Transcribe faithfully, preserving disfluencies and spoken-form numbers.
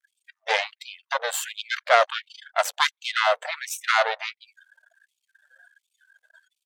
punti. Adesso il mercato aspetti la trimestrale dei